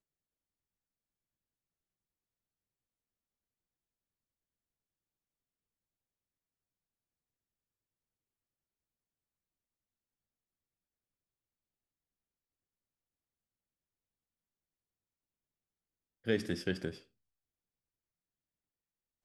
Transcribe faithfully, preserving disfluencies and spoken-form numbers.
Richtig, richtig.